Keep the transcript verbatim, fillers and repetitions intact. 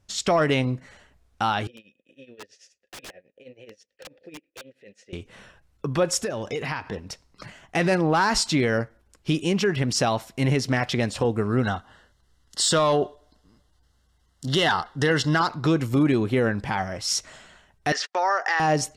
starting. Uh, he he was again in his complete infancy, but still, it happened. And then last year, he injured himself in his match against Holger Rune. So, yeah, there's not good voodoo here in Paris. As far as